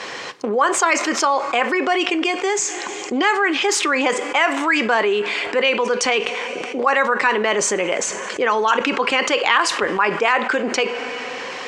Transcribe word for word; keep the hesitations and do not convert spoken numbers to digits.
One size fits all, everybody can get this? Never in history has everybody been able to take whatever kind of medicine it is. You know, a lot of people can't take aspirin. My dad couldn't take